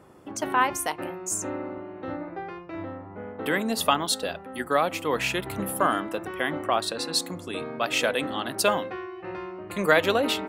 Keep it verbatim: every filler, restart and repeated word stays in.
to five seconds. During this final step, your garage door should confirm that the pairing process is complete by shutting on its own. Congratulations!